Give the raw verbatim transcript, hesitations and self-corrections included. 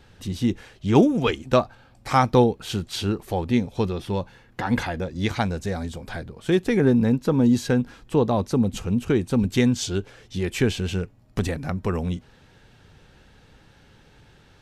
体系有伪的，他都是持否定或者说感慨的、遗憾的这样一种态度。所以这个人能这么一生做到这么纯粹、这么坚持，也确实是不简单、不容易。